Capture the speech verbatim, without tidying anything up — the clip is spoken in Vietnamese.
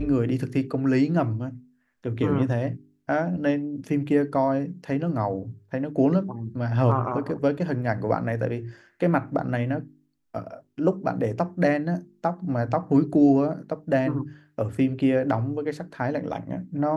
người đi thực thi công lý ngầm á, kiểu kiểu như Ừ. thế á, nên phim kia coi thấy nó ngầu, thấy nó cuốn lắm, Ừ. mà hợp Ờ, ờ, với cái với cái hình ảnh của bạn này, tại vì cái mặt bạn này nó ờ, lúc bạn để tóc đen á, tóc mà tóc húi cua á, tóc đen, ừ. ở phim kia đóng với cái sắc thái lạnh lạnh á, nó